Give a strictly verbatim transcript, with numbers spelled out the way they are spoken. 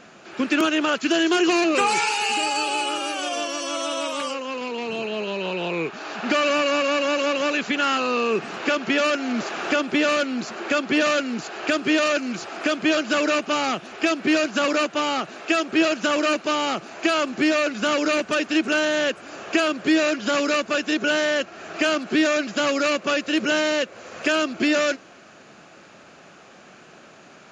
Continua Neymar, xuta Neymar, gol! Gol! Gol, gol, gol, gol, gol, gol i final! Campions, campions, campions, campions, campions d'Europa, campions d'Europa, campions d'Europa, campions d'Europa i triplet! Campions d'Europa i triplet! Campions d'Europa i triplet! Campions!